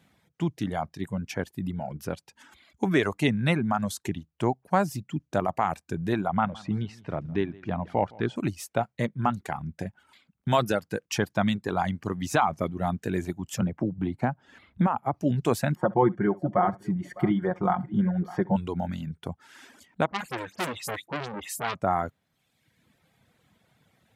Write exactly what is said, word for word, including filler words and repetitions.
tutti gli altri concerti di Mozart, ovvero che nel manoscritto quasi tutta la parte della mano sinistra del pianoforte solista è mancante. Mozart certamente l'ha improvvisata durante l'esecuzione pubblica, ma appunto senza poi preoccuparsi di scriverla in un secondo momento. La parte del solista è quindi stata